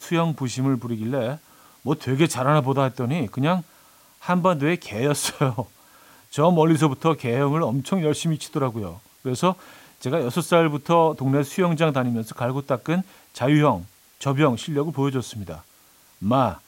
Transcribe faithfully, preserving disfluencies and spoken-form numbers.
투영 부심을 부리길래 뭐 되게 잘하나 보다 했더니 그냥 한반도의 개였어요. 저 멀리서부터 개형을 엄청 열심히 치더라고요. 그래서 제가 여섯 살부터 동네 수영장 다니면서 갈고 닦은 자유형, 접영 실력을 보여줬습니다. 마,